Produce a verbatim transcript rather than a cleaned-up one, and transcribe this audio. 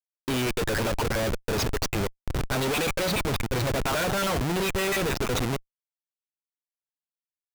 y que te hace la prueba de ese vestido. A nivel empresa, pues empresa catalana, humilde, de conocimiento